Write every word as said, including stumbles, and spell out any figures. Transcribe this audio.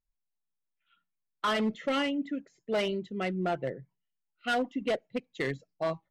I'm trying to explain to my mother how to get pictures off